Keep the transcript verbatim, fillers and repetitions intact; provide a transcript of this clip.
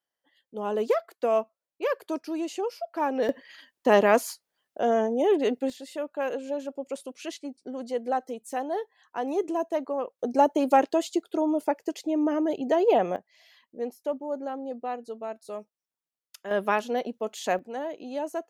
No ale jak to? Jak to? Czuję się oszukany teraz. Nie? Się okaże, że po prostu przyszli ludzie dla tej ceny, a nie dla tego, dla tej wartości, którą my faktycznie mamy i dajemy. Więc to było dla mnie bardzo, bardzo ważne i potrzebne i ja za